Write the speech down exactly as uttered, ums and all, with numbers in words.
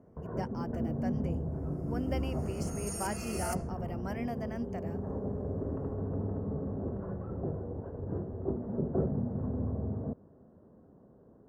ಇದ್ದ ಆತನ ತಂದೆ ಒಂದನೇ ಪೇಶ್ವೆ ಬಾಜಿರಾವ್ ಅವರ ಮರಣದ ನಂತರ